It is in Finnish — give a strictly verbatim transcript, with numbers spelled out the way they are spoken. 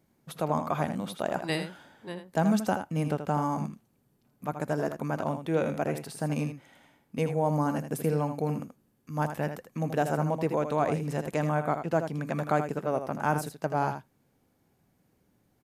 vaan kahennusta ja ne, ne. tämmöistä, niin tota, vaikka tällä, että kun mä oon työympäristössä, niin, niin huomaan, että silloin kun mä ajattelen, että mun pitää saada motivoitua ihmisiä tekemään jotakin, mikä me kaikki todetaan on ärsyttävää,